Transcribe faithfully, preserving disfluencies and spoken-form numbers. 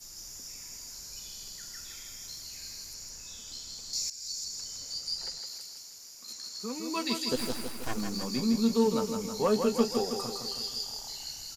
ふんわりしたのリングドーナツにホワイトチョコをかけ